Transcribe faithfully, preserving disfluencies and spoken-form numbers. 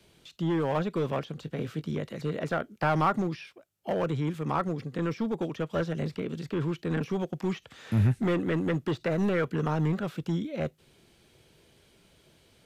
de er jo også gået voldsomt tilbage, fordi at, altså, altså, der er markmus over det hele, for markmusen, den er super god til at brede sig i landskabet, det skal vi huske, den er super robust, mm-hmm. men, men, men bestanden er jo blevet meget mindre, fordi at